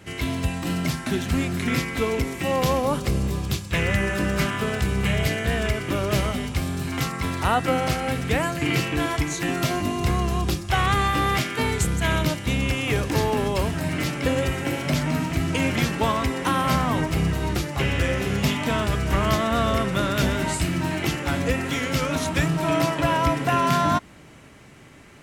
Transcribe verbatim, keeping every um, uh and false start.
'Cause we could go for ever and ever. Aber Galley's not too bad this time of year. Oh, if, if you want, I'll, I'll make a promise. And if you stick around,